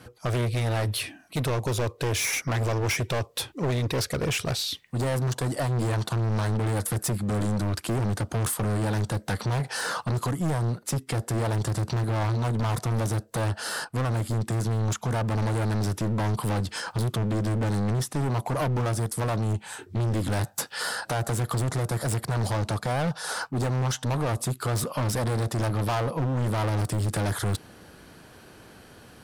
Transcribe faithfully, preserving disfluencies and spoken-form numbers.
a végén egy kidolgozott és megvalósított új intézkedés lesz. Ugye ez most egy en gé em tanulmányból, illetve cikkből indult ki, amit a Portfolio jelentettek meg. Amikor ilyen cikket jelentetett meg a Nagy Márton vezette valamelyik intézmény, most korábban a Magyar Nemzeti Bank, vagy az utóbbi időben egy minisztérium, akkor abból azért valami mindig lett. Tehát ezek az ötletek, ezek nem haltak el. Ugye most maga a cikk az, az eredetileg a váll- új vállalati hitelekről